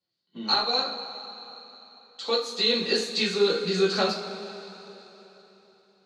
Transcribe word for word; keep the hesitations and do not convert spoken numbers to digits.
Mhm. Aber trotzdem ist diese diese Trans